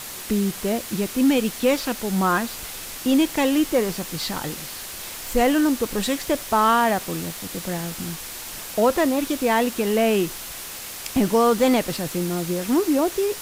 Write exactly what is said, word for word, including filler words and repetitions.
Πείτε γιατί μερικές από εμάς είναι καλύτερες από τις άλλες. Θέλω να μου το προσέξετε πάρα πολύ αυτό το πράγμα. Όταν έρχεται η άλλη και λέει εγώ δεν έπεσα θύμα βιασμού, διότι